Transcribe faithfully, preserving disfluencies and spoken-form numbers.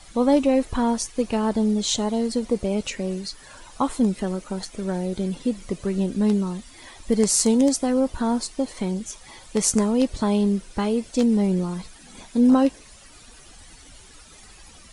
While they drove past the garden, the shadows of the bare trees often fell across the road and hid the brilliant moonlight, but as soon as they were past the fence, the snowy plain bathed in moonlight, and mo